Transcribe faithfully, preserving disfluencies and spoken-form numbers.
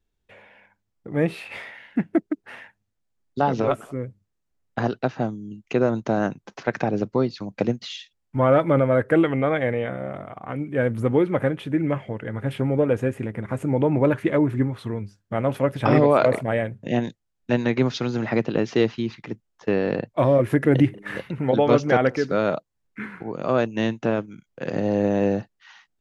ماشي. لحظة بس بقى. هل أفهم من كده أنت أنت اتفرجت على ذا بويز وما اتكلمتش؟ ما لا ما انا ما اتكلم ان انا يعني آه، عن يعني في ذا بويز ما كانتش دي المحور، يعني ما كانش الموضوع الاساسي، لكن حاسس الموضوع مبالغ فيه قوي في جيم اوف ثرونز، مع ان انا ما اتفرجتش اه عليه بس هو بسمع يعني. يعني لأن جيم اوف ثرونز من الحاجات الأساسية فيه فكرة آه، اه الفكره دي ال- الموضوع مبني على الباستردز كده. اه و- آه، إن أنت آه،